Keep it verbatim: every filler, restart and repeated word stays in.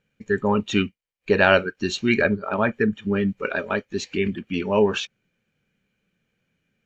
they're going to get out of it this week. I, I like them to win, but I like this game to be lower.